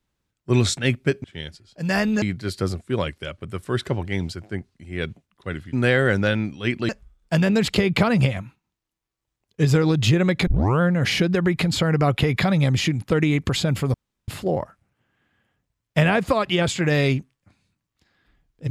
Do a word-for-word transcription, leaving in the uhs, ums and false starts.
little snake bit chances. And then he just doesn't feel like that. But the first couple games, I think he had quite a few there. And then lately. And then there's Cade Cunningham. Is there legitimate concern, or should there be concern about Cade Cunningham shooting thirty-eight percent from the floor? And I thought yesterday,